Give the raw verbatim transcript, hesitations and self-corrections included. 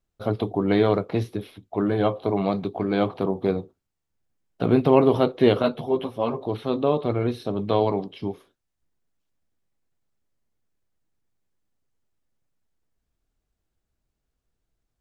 دخلت الكلية وركزت في الكلية أكتر ومواد الكلية أكتر وكده. طب أنت برضو خدت خدت خطوة في حوار الكورسات دوت ولا لسه بتدور وبتشوف؟